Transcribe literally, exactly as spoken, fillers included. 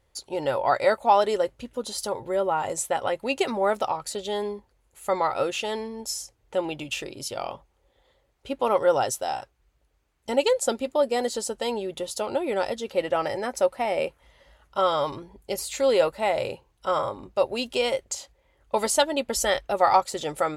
you know, our air quality, like people just don't realize that like we get more of the oxygen from our oceans than we do trees, y'all. People don't realize that. And again, some people, again, it's just a thing you just don't know. You're not educated on it, and that's okay. Um, it's truly okay. Um, but we get over seventy percent of our oxygen from